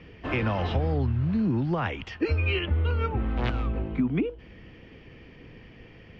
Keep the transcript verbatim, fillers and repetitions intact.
in a whole new light. You mean?